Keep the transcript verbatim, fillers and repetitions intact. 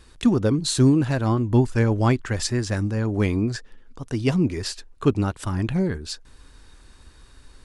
Two of them soon had on both their white dresses and their wings, but the youngest could not find hers.